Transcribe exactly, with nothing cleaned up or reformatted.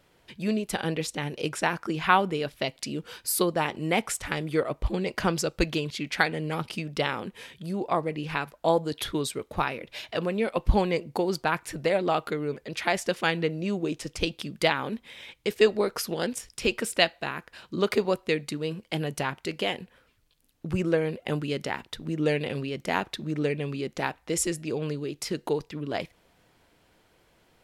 You need to understand exactly how they affect you so that next time your opponent comes up against you trying to knock you down, you already have all the tools required. And when your opponent goes back to their locker room and tries to find a new way to take you down, if it works once, take a step back, look at what they're doing, and adapt again. We learn and we adapt. We learn and we adapt. We learn and we adapt. This is the only way to go through life.